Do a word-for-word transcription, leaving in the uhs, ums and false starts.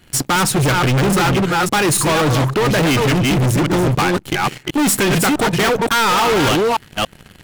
espaço de aprendizado para escolas de toda a região que visitam o parque. No estande da Copel, a aula